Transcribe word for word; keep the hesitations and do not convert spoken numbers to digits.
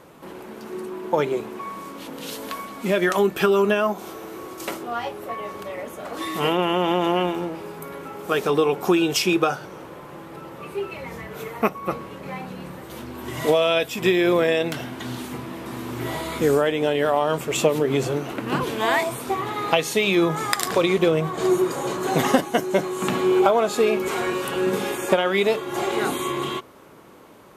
Oye. You have your own pillow now? Well, I put it in there, so... Mm, like a little Queen Sheba. What you doing? You're writing on your arm for some reason. No, I'm not. I see you. What are you doing? I want to see. Can I read it?